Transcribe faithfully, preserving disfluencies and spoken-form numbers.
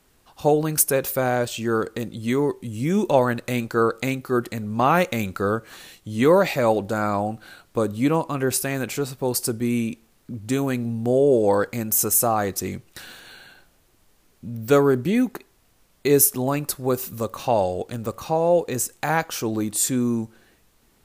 Holding steadfast, you're in, you you are an anchor, anchored in my anchor. You're held down, but you don't understand that you're supposed to be doing more in society. The rebuke is linked with the call, and the call is actually to